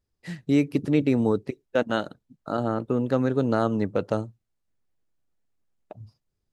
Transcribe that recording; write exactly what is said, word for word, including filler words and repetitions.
ये कितनी टीम होती का ना। हाँ तो उनका मेरे को नाम नहीं पता।